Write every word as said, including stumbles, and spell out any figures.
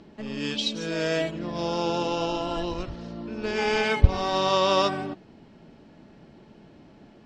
Mi Señor, levanta.